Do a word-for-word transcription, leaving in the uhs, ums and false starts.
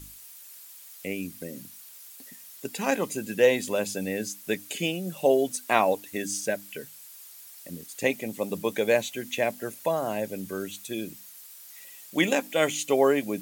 Amen. The title to today's lesson is The King Holds Out His Scepter, and it's taken from the book of Esther, chapter five and verse two. We left our story with